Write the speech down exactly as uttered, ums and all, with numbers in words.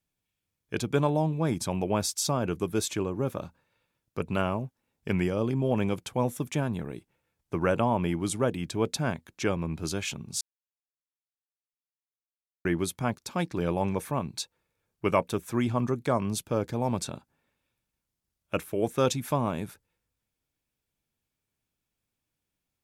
It had been a long wait on the west side of the Vistula River, but now, in the early morning of twelfth of January, the Red Army was ready to attack German positions. It was packed tightly along the front, with up to three hundred guns per kilometre. At four thirty-five,